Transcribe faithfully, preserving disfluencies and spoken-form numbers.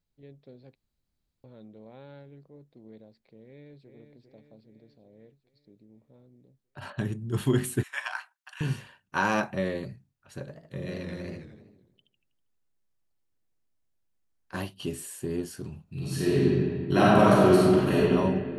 Y entonces aquí dibujando algo, tú verás qué es. Yo creo que está fácil de saber que estoy dibujando. Ay, no puede ser. Ah, eh, o sea, eh, ay, ¿qué es eso? No sé. Lámpara sobre su reloj.